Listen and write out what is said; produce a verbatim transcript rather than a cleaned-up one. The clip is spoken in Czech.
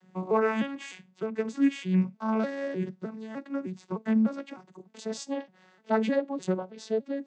Celkem slyším, ale je to nějak navíc to N na začátku. Přesně, takže je potřeba vysvětlit,